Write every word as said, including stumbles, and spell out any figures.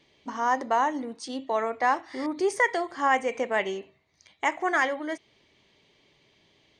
ভাত বা লুচি, পরোটা, রুটির সাথেও খাওয়া যেতে পারে। এখন আলুগুলো